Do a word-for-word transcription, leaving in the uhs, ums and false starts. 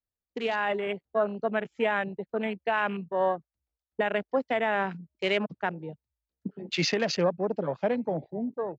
industriales, con comerciantes, con el campo. La respuesta era: queremos cambio. Gisela, ¿se va a poder trabajar en conjunto